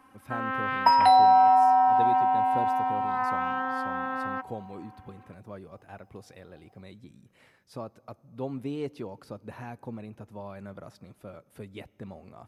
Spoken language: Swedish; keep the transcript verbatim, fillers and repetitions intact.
fan-teorin som funnits. Och det var typ den första teorin som, som, som kom och ut på internet var ju att R plus L är lika med J. Så att, att de vet ju också att det här kommer inte att vara en överraskning för, för jättemånga.